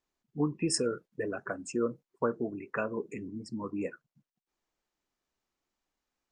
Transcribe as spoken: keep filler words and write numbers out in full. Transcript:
Un teaser de la canción fue publicado el mismo día.